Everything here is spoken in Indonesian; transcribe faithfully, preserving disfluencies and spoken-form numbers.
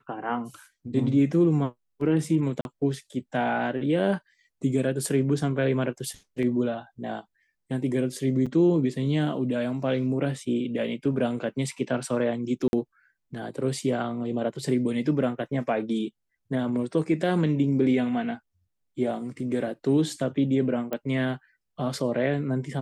sekarang. Jadi hmm. dia itu lumayan murah sih menurut aku, sekitar ya tiga ratus ribu sampai lima ratus ribu lah. Nah, yang tiga ratus ribu itu biasanya udah yang paling murah sih, dan itu berangkatnya sekitar sorean gitu. Nah, terus yang lima ratus ribuan itu berangkatnya pagi. Nah, menurut lo kita mending beli yang mana? Yang tiga ratus tapi dia berangkatnya uh, sore, nanti